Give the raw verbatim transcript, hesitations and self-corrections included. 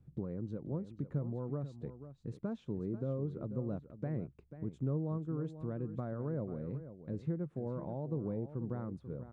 Blades at once become more rustic, especially those of the left bank, which no longer is threaded by a railway, as heretofore all the way from Brownsville.